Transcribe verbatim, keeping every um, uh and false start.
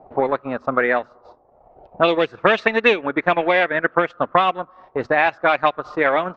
before looking at somebody else's. In other words, the first thing to do when we become aware of an interpersonal problem is to ask God, help us see our own